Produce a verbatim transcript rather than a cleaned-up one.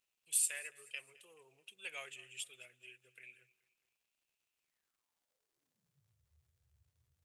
o cérebro, que é muito, muito legal de, de estudar, de, de aprender.